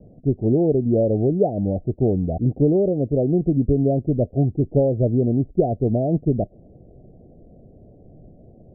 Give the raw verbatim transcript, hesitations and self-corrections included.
che colore di oro vogliamo a seconda. Il colore naturalmente dipende anche da con che cosa viene mischiato, ma anche da